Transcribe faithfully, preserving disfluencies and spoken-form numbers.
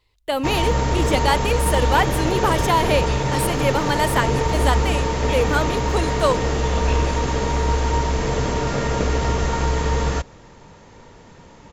तमिळ ही जगातील सर्वात जुनी भाषा आहे असे जेव्हा मला सांगितले जाते तेव्हा मी खुलतो.